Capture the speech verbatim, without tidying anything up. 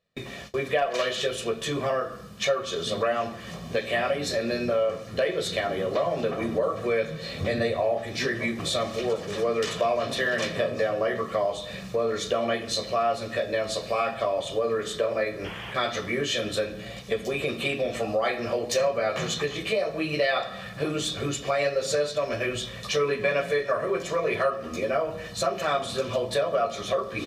We've got relationships with two hundred churches around the counties, and then uh, Davis County alone that we work with, and they all contribute in some form, whether it's volunteering and cutting down labor costs, whether it's donating supplies and cutting down supply costs, whether it's donating contributions. And if we can keep them from writing hotel vouchers, because you can't weed out who's who's playing the system and who's truly benefiting or who it's really hurting, you know? Sometimes them hotel vouchers hurt people.